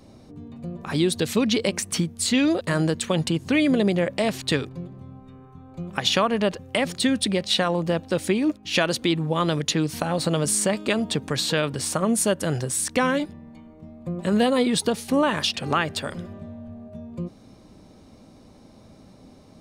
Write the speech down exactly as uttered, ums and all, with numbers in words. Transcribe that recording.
I used the Fuji X T two and the twenty-three millimeter f two. I shot it at f two to get shallow depth of field, shutter speed one over two thousand of a second to preserve the sunset and the sky, and then I used a flash to light her.